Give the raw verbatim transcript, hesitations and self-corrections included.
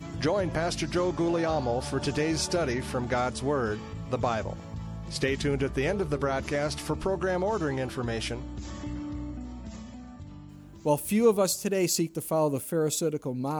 Join Pastor Joe Guglielmo for today's study from God's Word, the Bible. Stay tuned at the end of the broadcast for program ordering information. While few of us today seek to follow the Pharisaical model,